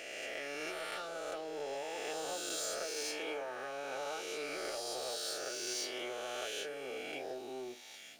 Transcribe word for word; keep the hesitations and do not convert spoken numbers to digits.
Om